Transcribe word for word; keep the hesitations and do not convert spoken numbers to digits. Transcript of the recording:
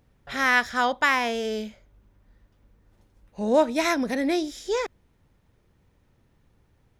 พาเขาไปโหยากเหมือนกันนะเนี่ยเฮีย